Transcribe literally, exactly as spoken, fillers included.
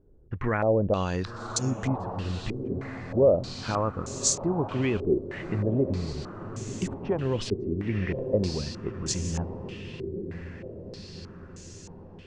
The brow and eyes, so beautiful in picture, were, however, still agreeable in the living room. If generosity lingered anywhere, it was in them.